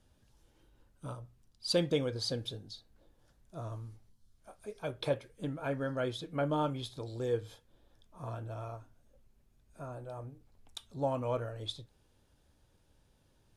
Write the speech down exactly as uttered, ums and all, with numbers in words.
Um, same thing with The Simpsons. Um, I, I would catch. I remember I used to, my mom used to live on uh, on um, Law and Order, and I used to